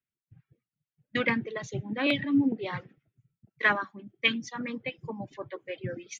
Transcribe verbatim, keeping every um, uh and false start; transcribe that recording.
Durante la Segunda Guerra Mundial, trabajó intensamente como fotoperiodista.